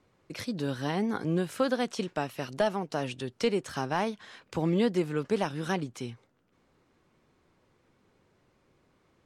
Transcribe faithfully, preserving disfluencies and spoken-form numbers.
Cri de Rennes, ne faudrait-il pas faire davantage de télétravail pour mieux développer la ruralité ?